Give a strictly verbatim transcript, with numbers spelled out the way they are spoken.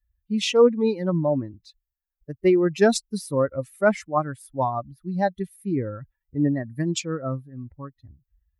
He showed me in a moment that they were just the sort of freshwater swabs we had to fear in an adventure of importance.